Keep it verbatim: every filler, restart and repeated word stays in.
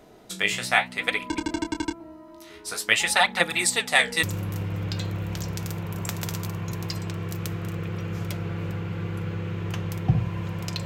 Suspicious activity. Suspicious activities detected.